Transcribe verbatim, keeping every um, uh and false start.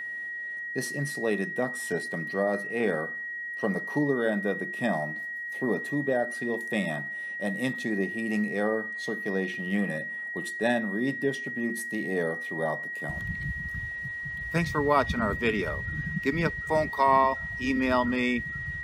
This insulated duct system draws air from the cooler end of the kiln through a tube axial fan and into the heating air circulation unit, which then redistributes the air throughout the kiln. Thanks for watching our video. Give me a phone call, email me,